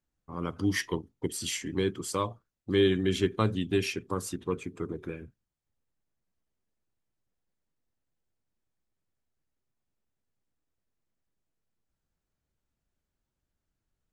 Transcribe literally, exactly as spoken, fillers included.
à la bouche comme, comme si je fumais, tout ça. Mais, mais j'ai pas d'idée, je sais pas si toi tu peux m'éclairer.